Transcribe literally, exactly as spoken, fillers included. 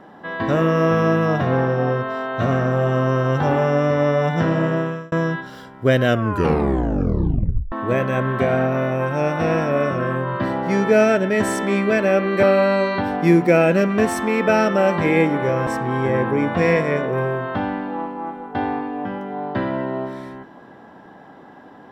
When I'm gone, when I'm gone, you gonna miss me when I'm gone. You gonna miss me by my hair, you gonna miss me everywhere.